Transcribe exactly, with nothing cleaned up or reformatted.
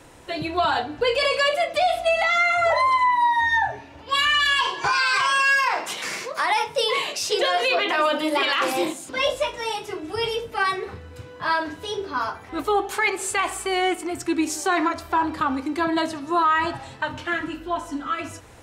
That you won. We're gonna go to Disneyland! I don't think she doesn't even know what Disneyland is. Basically, it's a really fun um, theme park. With all princesses, and it's gonna be so much fun. Come, we can go on loads of rides, have candy floss and ice cream.